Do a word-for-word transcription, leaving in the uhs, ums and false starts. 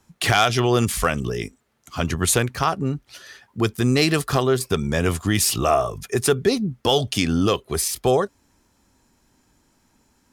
Casual and friendly, one hundred percent cotton, with the native colors the men of Greece love. It's a big, bulky look with sport